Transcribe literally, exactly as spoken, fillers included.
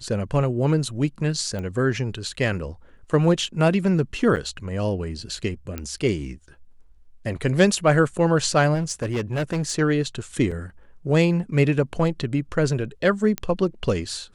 and upon a woman's weakness and aversion to scandal, from which not even the purest may always escape unscathed. And convinced by her former silence that he had nothing serious to fear, Wayne made it a point to be present at every public place